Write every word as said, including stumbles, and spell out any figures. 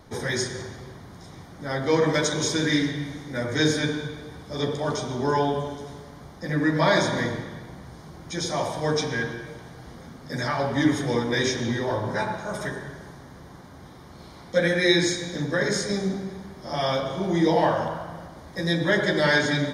Face it. Now, I go to Mexico City and I visit other parts of the world, and it reminds me just how fortunate and how beautiful a nation we are. We're not perfect, but it is embracing uh, who we are and then recognizing